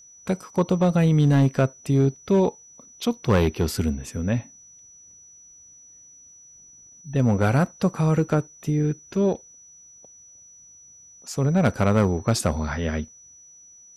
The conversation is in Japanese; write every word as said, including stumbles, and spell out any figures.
全く言葉が意味ないかっていうと、ちょっとは影響するんですよね。でもガラッと変わるかっていうと、それなら体を動かした方が早い。